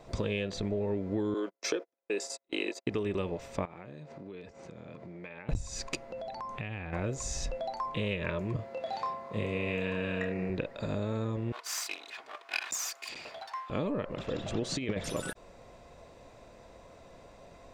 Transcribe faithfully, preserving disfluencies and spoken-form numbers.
playing some more word trip. This is Italy level five with uh, mask as am and um let's see, how about ask. All right, my friends, we'll see you next level.